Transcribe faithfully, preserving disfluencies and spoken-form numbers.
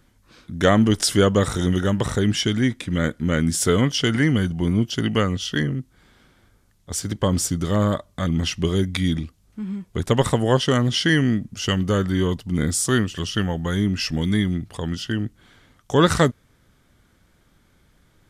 גם בצפייה באחרים וגם בחיים שלי, כי מה, מהניסיון שלי, מההתבוננות שלי באנשים, עשיתי פעם סדרה על משברי גיל. Mm-hmm. והייתה בחבורה של אנשים שעמדה להיות בני עשרים, שלושים, ארבעים, שמונים, חמישים. כל אחד